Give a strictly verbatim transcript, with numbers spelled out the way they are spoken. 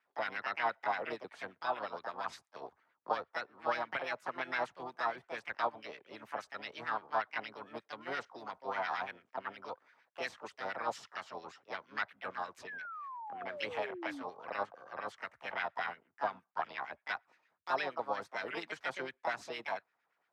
joka käyttää yrityksen palveluita vastuu. Voidaan periaatteessa mennä, jos puhutaan yhteistä kaupunki-infrasta, niin ihan vaikka niin kuin nyt on myös kuuma puheenaihe, tämä niin kuin keskustojen roskasuus ja McDonaldsin tämmöinen viherpesu, ros, roskat kerätään kampanja, että paljonko voi sitä yritystä syyttää siitä, että